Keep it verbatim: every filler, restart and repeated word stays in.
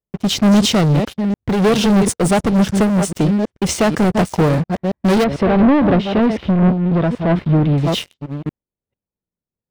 типичный начальник, приверженец западных ценностей и всякое такое, но я все равно обращаюсь к нему, Ярослав Юрьевич.